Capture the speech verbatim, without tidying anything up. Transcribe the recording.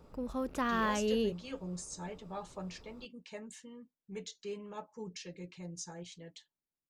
กูเข้าใจ Die erste Regierungszeit war von ständigen Kämpfen mit den Mapuche gekennzeichnet.